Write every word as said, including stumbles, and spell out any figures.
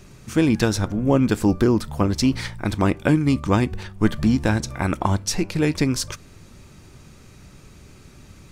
really does have wonderful build quality, and my only gripe would be that an articulating screen